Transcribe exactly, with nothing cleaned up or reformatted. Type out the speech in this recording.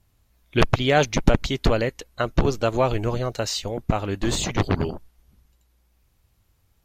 Le pliage du papier toilette impose d'avoir une orientation par le dessus du rouleau.